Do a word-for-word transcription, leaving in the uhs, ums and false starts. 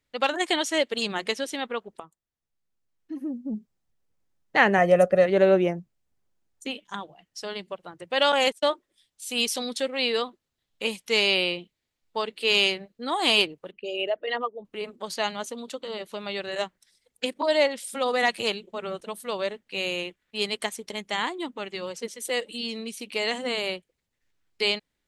Lo importante es que no se deprima, que eso sí me preocupa. No, no, yo lo creo, yo lo veo bien. Sí, ah, bueno, eso es lo importante. Pero eso sí hizo mucho ruido, este, porque no él, porque él apenas va a cumplir, o sea, no hace mucho que fue mayor de edad. Es por el Flover aquel, por otro Flover que tiene casi treinta años, por Dios, ese, ese, ese- y ni siquiera es de,